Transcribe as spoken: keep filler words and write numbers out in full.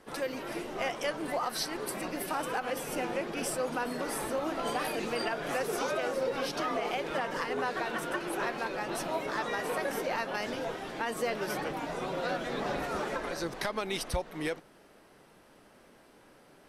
Natürlich äh, irgendwo aufs Schlimmste gefasst, aber es ist ja wirklich so, man muss so lachen, wenn dann plötzlich der so die Stimme ändert, einmal ganz tief, einmal ganz hoch, einmal sexy, einmal nicht, war sehr lustig. Also kann man nicht toppen.